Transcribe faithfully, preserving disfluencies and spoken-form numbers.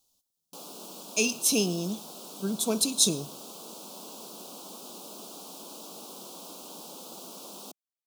eighteen through twenty-two.